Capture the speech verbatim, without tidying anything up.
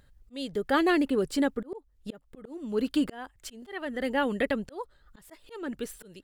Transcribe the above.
మీ దుకాణానికి వచ్చినప్పుడు ఎప్పుడూ మురికిగా, చిందరవందరగా ఉండటంతో అసహ్యమనిపిస్తుంది.